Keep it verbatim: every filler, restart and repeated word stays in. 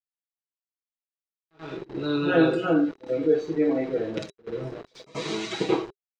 那那那整个世界贸易个人的。